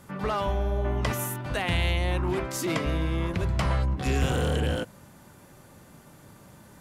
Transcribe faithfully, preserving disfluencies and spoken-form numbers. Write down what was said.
bologna sandwich in the gutter.